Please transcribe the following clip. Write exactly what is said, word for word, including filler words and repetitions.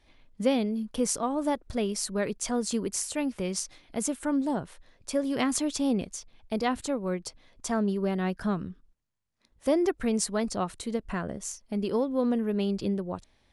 Then kiss all that place where it tells you its strength is, as if from love, till you ascertain it, and afterward tell me when I come." Then the prince went off to the palace, and the old woman remained in the watch.